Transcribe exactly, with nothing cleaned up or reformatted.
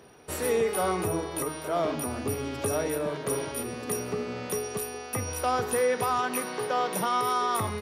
जय गोविंद नित्य सेवा नित्य धाम।